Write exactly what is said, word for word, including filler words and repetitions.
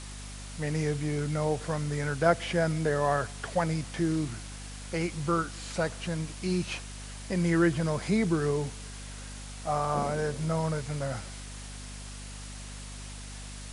Many of you know from the introduction there are twenty-two eight-verse sections each in the original Hebrew. Uh, it's known as in the